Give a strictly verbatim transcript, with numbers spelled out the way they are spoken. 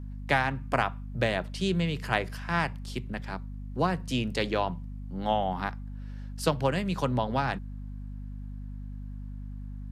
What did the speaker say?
การปรับแบบที่ไม่มีใครคาดคิดนะครับว่าจีนจะยอมงอฮะส่งผลให้มีคนมองว่า